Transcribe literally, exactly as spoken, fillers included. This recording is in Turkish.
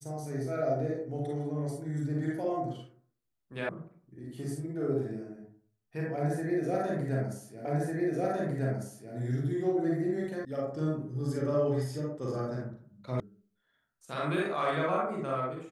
insan sayısı herhalde motor uygulamasının yüzde biri falandır. Ya. E, kesinlikle öyledir yani. Hep aynı seviyede zaten gidemez. Yani aynı seviyede zaten gidemez. Yani yürüdüğün yol bile gidemiyorken yaptığın hız ya da o hissiyat da zaten. Sende aile var mıydı abi?